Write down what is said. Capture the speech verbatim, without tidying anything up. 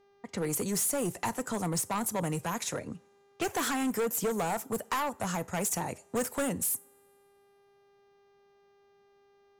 factories that use safe, ethical, and responsible manufacturing. Get the high-end goods you'll love without the high price tag with Quince.